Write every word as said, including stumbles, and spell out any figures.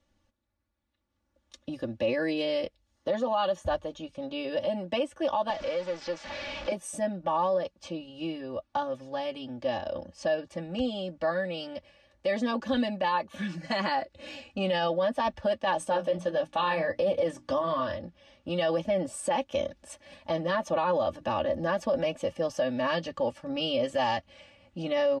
You can bury it. There's a lot of stuff that you can do. And basically all that is, is just, it's symbolic to you of letting go. So to me, burning, there's no coming back from that. You know, once I put that stuff into the fire, it is gone, you know, within seconds. And that's what I love about it. And that's what makes it feel so magical for me, is that, you know,